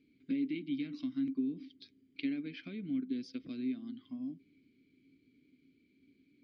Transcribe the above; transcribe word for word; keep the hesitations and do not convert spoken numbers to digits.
و عده دیگر خواهند گفت که روش‌های مورد استفاده آنها